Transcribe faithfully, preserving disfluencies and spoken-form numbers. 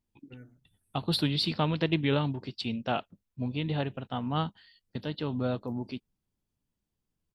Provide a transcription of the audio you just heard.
Benar. Aku setuju sih kamu tadi bilang Bukit Cinta. Mungkin di hari pertama kita coba ke Bukit